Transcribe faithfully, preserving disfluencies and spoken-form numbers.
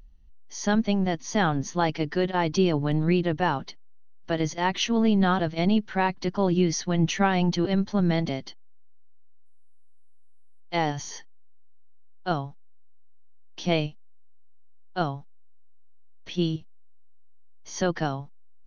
Something that sounds like a good idea when read about, but is actually not of any practical use when trying to implement it. S O K O P SOKO,